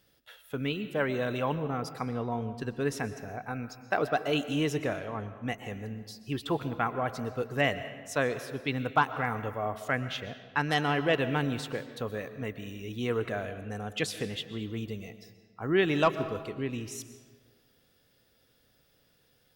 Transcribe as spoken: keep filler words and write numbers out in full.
for me very early on when I was coming along to the Buddhist Center, and that was about eight years ago I met him, and he was talking about writing a book then, so it's sort of been in the background of our friendship. And then I read a manuscript of it maybe a year ago, and then I've just finished rereading it. I really love the book. It really